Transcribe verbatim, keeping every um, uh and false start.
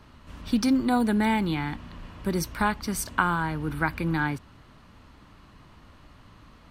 He didn't know the man yet, but his practiced eye would recognize